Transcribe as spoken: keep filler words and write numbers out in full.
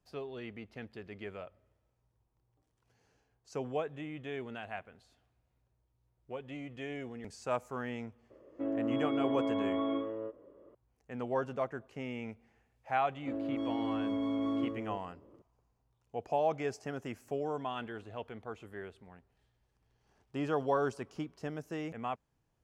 absolutely be tempted to give up. So what do you do when that happens? What do you do when you're suffering and you don't know what to do? In the words of Doctor King, how do you keep on keeping on? Well, Paul gives Timothy four reminders to help him persevere this morning. These are words to keep Timothy in my